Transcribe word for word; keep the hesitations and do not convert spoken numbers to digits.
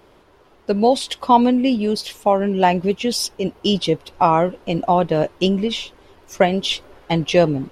The most commonly used foreign languages in Egypt are, in order, English, French, and German.